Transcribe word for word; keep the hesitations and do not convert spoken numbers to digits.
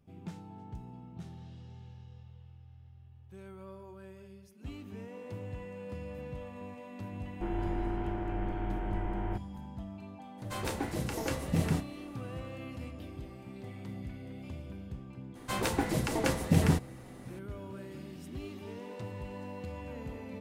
They're always leaving.